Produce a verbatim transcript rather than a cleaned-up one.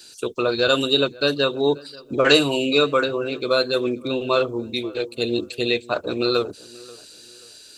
चुप लग जा रहा। मुझे लगता है जब वो बड़े होंगे और बड़े होने के बाद जब उनकी उम्र होगी खेल खेले खा मतलब